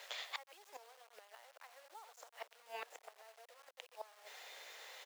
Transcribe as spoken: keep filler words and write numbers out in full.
Happiest moment of my life. I have lots of happy moments in my life. I don't want to pick one.